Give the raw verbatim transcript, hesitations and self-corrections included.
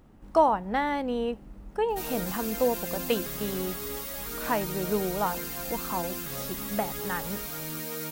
ก่อนหน้านี้ก็ยังเห็นทำตัวปกติดีใครจะรู้ล่ะว่าเขาคิดแบบนั้น